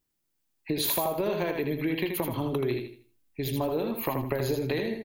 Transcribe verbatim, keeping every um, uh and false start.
His father had immigrated from Hungary, his mother from present-day